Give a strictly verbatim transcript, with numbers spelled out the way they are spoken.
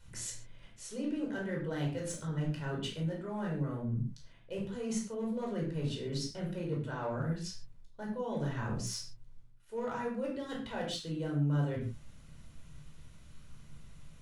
Sleeping under blankets on a couch in the drawing room, a place full of lovely pictures and faded flowers, like all the house. For I would not touch the young mother